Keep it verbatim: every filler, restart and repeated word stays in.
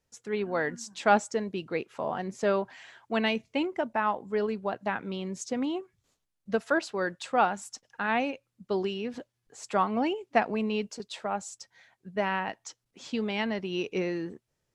three words, trust and be grateful. And so when I think about really what that means to me, the first word, trust, I believe strongly that we need to trust that humanity is